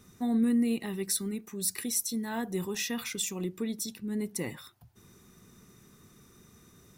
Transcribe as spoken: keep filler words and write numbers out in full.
mené avec son épouse Christina des recherches sur les politiques monétaires.